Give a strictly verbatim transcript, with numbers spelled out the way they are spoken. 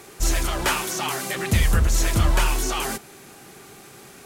Every day represent a rock star.